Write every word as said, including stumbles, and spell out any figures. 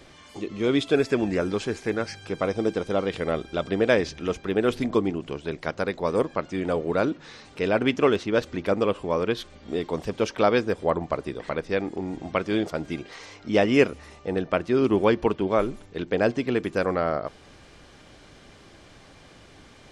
Yo, yo he visto en este Mundial dos escenas que parecen de tercera regional. La primera es los primeros cinco minutos del Qatar-Ecuador, partido inaugural, que el árbitro les iba explicando a los jugadores eh, conceptos claves de jugar un partido. Parecían un, un partido infantil. Y ayer, en el partido de Uruguay-Portugal, el penalti que le pitaron a